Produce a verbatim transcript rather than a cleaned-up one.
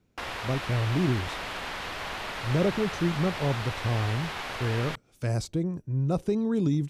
Bite-bound leaders. Medical treatment of the time, prayer, fasting, nothing relieved